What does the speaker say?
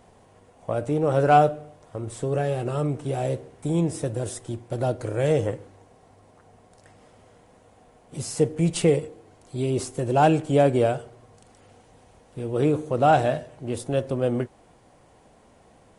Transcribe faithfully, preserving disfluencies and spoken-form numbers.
ख्वातीन व हज़रात, हम सूरह अनाम की आयत तीन से दर्स की इब्तिदा कर रहे हैं। इससे पीछे ये इस्तिदलाल किया गया कि वही खुदा है जिसने तुम्हें मिट